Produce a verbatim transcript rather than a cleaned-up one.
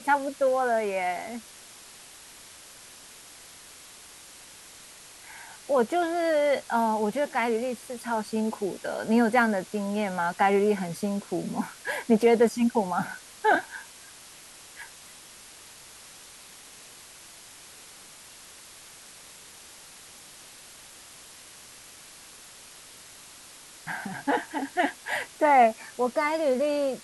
差不多了耶。我就是呃，我觉得改履历是超辛苦的。你有这样的经验吗？改履历很辛苦吗？你觉得辛苦吗？对，我改履历